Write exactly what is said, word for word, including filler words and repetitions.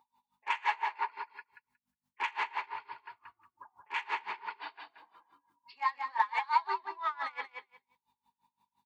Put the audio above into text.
Just what I always wanted.